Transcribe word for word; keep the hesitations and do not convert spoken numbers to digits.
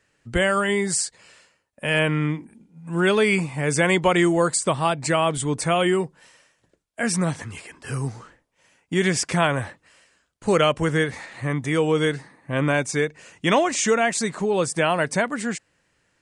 berries. And really, as anybody who works the hot jobs will tell you, there's nothing you can do. You just kind of put up with it and deal with it, and that's it. You know what should actually cool us down? Our temperatures